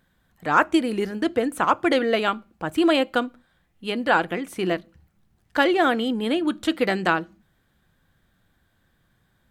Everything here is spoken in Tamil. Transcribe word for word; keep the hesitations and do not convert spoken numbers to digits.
ராத்திரியிலிருந்து பெண் சாப்பிடவில்லையாம், பசிமயக்கம் என்றார்கள் சிலர். கல்யாணி நினைவுற்று கிடந்தாள்.